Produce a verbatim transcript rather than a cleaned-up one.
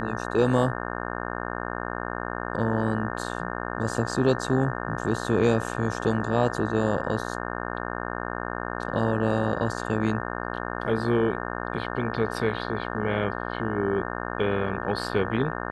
den Stürmer. Und was sagst du dazu? Wirst du eher für Sturm Graz oder aus oder Austria Wien? Also, ich bin tatsächlich mehr für ähm, Austria Wien.